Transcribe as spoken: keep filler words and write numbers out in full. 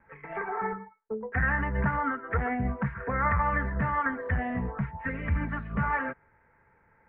Panic on the brain, we're all just gone insane. Things are starting.